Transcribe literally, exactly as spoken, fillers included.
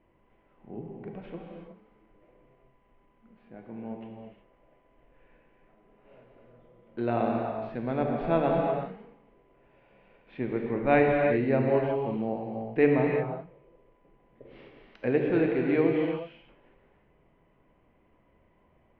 Uh, ¿qué pasó? O sea, como la semana pasada, si recordáis, veíamos como tema el hecho de que Dios